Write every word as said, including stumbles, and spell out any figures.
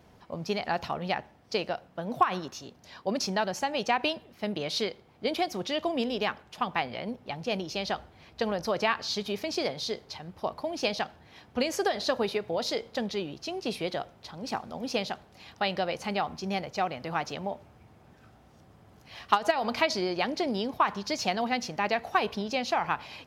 我们今天来讨论一下这个文化议题。我们请到的三位嘉宾分别是人权组织公民力量创办人杨建立先生、政论作家、时局分析人士陈破空先生、普林斯顿社会学博士、政治与经济学者程晓农先生。欢迎各位参加我们今天的焦点对话节目。好，在我们开始杨振宁话题之前呢，我想请大家快评一件事儿哈。